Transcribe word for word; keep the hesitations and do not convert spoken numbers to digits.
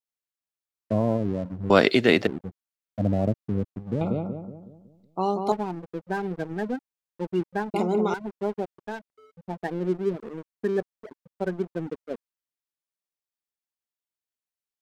آه، يعني هو وإيه ده، إيه ده؟ أنا ما أعرفش هي بتتباع؟ آه طبعًا بتتباع مجمدة، وبيتباع كمان معاها الجزر بتاعها اللي أنتِ هتعملي بيها، لإن البسلة بتبقى مسكرة جدًا بالجزر.